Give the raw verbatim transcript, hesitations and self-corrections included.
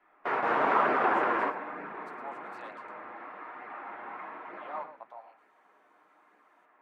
Я потом